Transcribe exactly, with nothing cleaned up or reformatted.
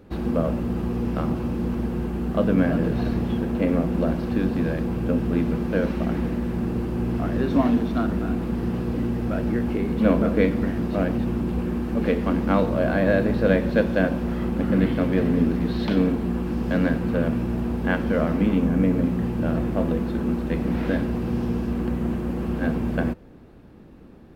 about uh, other matters that came up last Tuesday that I don't believe were clarified. All right, as long as it's not about, about your case. No, okay, all right. Okay, fine. I'll, I, as I said, I accept that. The condition I'll be able to meet with you soon, and that uh, after our meeting I may make uh, public so it's taken then. And thanks.